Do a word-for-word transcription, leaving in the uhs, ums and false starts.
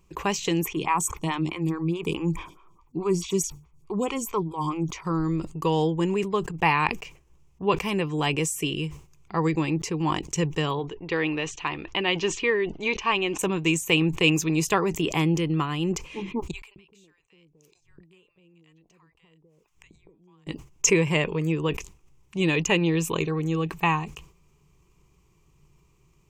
questions he asked them in their meeting was just, what is the long-term goal? When we look back, what kind of legacy are we going to want to build during this time? And I just hear you tying in some of these same things. When you start with the end in mind, mm-hmm. you can make sure that you're aiming at a target that you want to hit when you look, you know, ten years later when you look back.